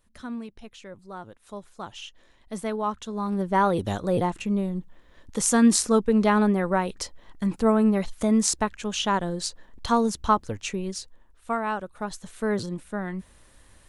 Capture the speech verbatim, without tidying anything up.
a comely picture of love at full flush, as they walked along the valley that late afternoon, the sun sloping down on their right and throwing their thin spectral shadows, tall as poplar trees, far out across the firs and fern.